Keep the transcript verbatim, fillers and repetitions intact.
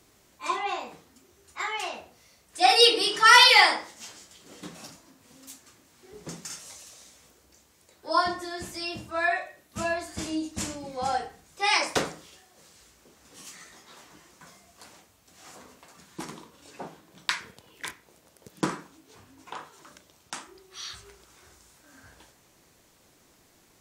Aaron. Aaron. Daddy, be quiet. One, two, three, four. First, three, two, one. Test.